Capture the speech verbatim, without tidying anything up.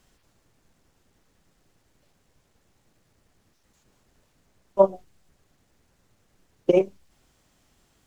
Chị